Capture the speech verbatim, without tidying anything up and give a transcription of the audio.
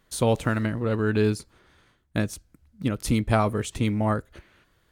Soul Tournament or whatever it is, and it's, you know, Team Pal versus Team Mark.